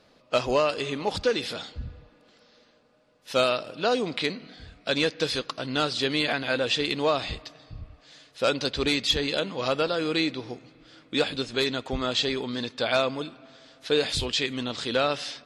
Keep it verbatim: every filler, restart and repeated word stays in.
أهوائهم مختلفة، فلا يمكن أن يتفق الناس جميعا على شيء واحد، فأنت تريد شيئا وهذا لا يريده، ويحدث بينكما شيء من التعامل فيحصل شيء من الخلاف